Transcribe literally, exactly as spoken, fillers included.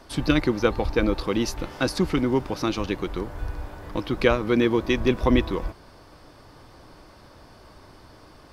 Soutien que vous apportez à notre liste, un souffle nouveau pour Saint-Georges-des-Coteaux. En tout cas, venez voter dès le premier tour.